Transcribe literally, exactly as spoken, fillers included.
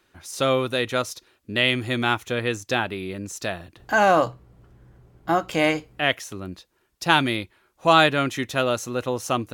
So they just name him after his daddy instead. Oh, okay. Excellent. Tammy, why don't you tell us a little something